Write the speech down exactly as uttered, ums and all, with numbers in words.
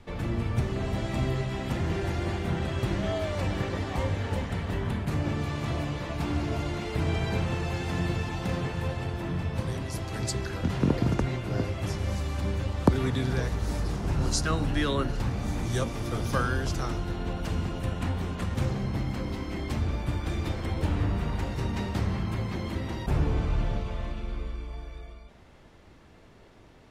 What did we do today? We're snowmobiling. Yep, for the first time.